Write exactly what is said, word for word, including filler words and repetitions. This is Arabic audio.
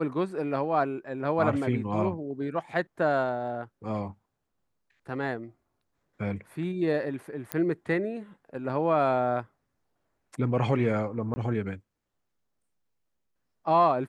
الجزء اللي هو اللي هو لما عارفين بيتوه اه. وبيروح حتة. اه تمام. حلو. في الف... الفيلم التاني اللي هو لما راحوا اليا... لما راحوا اليابان. اه